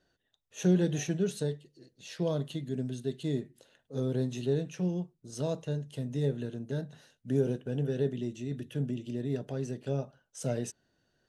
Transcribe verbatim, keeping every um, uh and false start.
Şöyle düşünürsek şu anki günümüzdeki öğrencilerin çoğu zaten kendi evlerinden bir öğretmenin verebileceği bütün bilgileri yapay zeka sayesinde